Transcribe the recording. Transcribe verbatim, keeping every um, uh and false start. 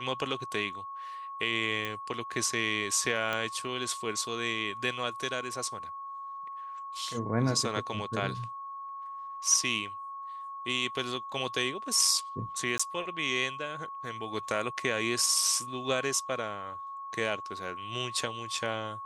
No, por lo que te digo, eh, por lo que se, se ha hecho el esfuerzo de, de no alterar esa zona, Qué esa buena que zona te como tal. conserven. Sí, y pues lo- como te digo, pues Sí. si es por vivienda, en Bogotá lo que hay es lugares para quedarte, o sea, mucha, mucha